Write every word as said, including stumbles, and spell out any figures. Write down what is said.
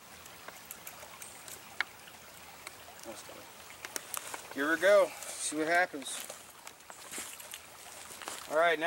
Here we go. See what happens. All right, now